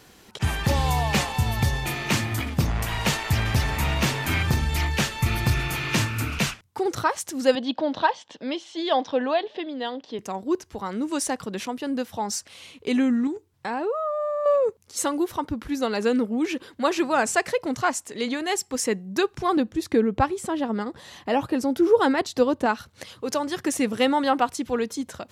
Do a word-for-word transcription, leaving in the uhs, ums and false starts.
Contraste, vous avez dit contraste, mais si, entre l'O L féminin qui est en route pour un nouveau sacre de championne de France et le Loup, ah ouh, qui s'engouffre un peu plus dans la zone rouge, moi je vois un sacré contraste. Les Lyonnaises possèdent deux points de plus que le Paris Saint-Germain, alors qu'elles ont toujours un match de retard. Autant dire que c'est vraiment bien parti pour le titre.